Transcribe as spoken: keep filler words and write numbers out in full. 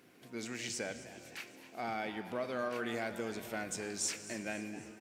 This is what she said. Uh, your brother already had those offenses, and then